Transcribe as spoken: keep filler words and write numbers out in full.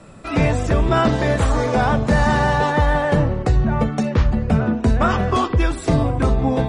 Esse é uma pessoa